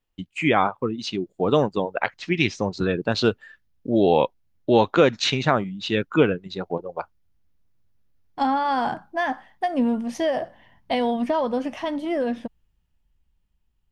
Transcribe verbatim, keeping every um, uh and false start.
聚啊，或者一起活动这种的 activities 这种之类的。但是我我更倾向于一些个人的一些活动吧。啊，那那你们不是，哎，我不知道，我都是看剧的时候。